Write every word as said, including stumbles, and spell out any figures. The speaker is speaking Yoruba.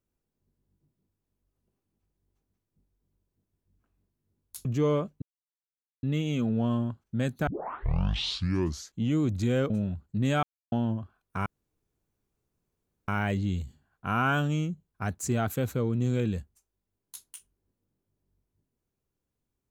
ọjọ́ ní ìwọ̀n mẹ́ta Celsius yóò jẹ́ òun ní àwọn ààyè àárín àti afẹ́fẹ́ onírẹ̀lẹ̀.